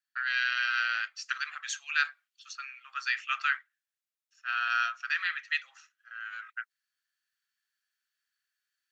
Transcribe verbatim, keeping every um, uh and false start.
تستخدمها بسهولة، خصوصا لغة زي فلاتر، ف... فدايما بتريد اوف.